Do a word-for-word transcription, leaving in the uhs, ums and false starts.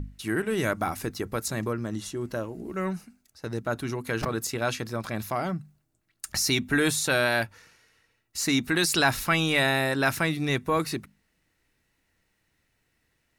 Là, il y a, ben, en fait, il n'y a pas de symbole malicieux au tarot. Là. Ça dépend toujours quel genre de tirage que tu es en train de faire. C'est plus, euh, c'est plus la fin, euh, la fin d'une époque. C'est